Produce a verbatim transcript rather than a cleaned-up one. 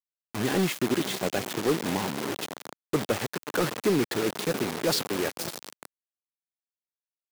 میانہِ شُگرٕچ سطح چھِ وۄنۍ معموٗلٕچ تہٕ بہٕ ہٮ۪کہٕ کانٛہہ تہِ مِٹھٲے کھٮ۪تھ یۄس بہٕ یژھٕ